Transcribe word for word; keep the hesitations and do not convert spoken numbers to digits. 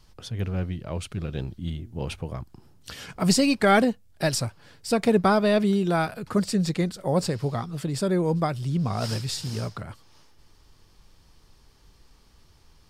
Og så kan det være, at vi afspiller den i vores program. Og hvis ikke I gør det, altså, så kan det bare være, at vi lader kunstig intelligens overtage programmet, fordi så er det jo åbenbart lige meget, hvad vi siger og gør.